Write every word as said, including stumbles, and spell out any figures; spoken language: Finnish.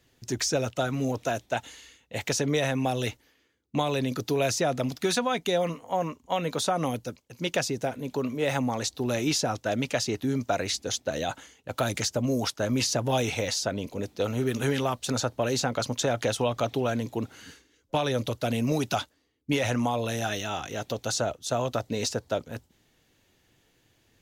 tai muuta, että ehkä se miehen malli, malli niin kuin tulee sieltä. Mutta kyllä se vaikea on, on, on niin kuin sanoa, että, että mikä siitä niin kuin miehen mallista tulee isältä ja mikä siitä ympäristöstä ja, ja kaikesta muusta ja missä vaiheessa. Niin kuin, että on hyvin, hyvin lapsena, sä oot paljon isän kanssa, mutta sen jälkeen sulla alkaa tulee niin kuin paljon tota, niin muita miehen malleja ja, ja tota, sä, sä otat niistä, että, että